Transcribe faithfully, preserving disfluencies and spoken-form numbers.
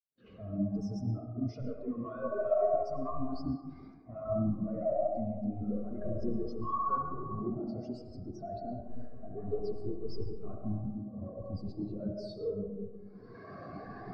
Ähm, das ist ein Umstand, auf den wir mal aufmerksam machen müssen, ähm, weil ja auch die, die Radikalisierung der Sprache, jeden als Faschisten zu bezeichnen, dazu führt, dass solche Taten äh, offensichtlich als äh,